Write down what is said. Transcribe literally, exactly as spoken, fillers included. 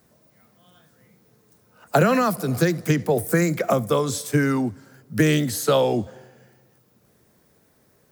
I don't often think people think of those two being so